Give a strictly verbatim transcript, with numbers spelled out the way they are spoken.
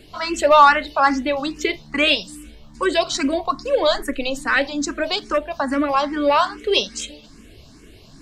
Realmente chegou a hora de falar de The Witcher três. O jogo chegou um pouquinho antes aqui no Inside e a gente aproveitou para fazer uma live lá no Twitch.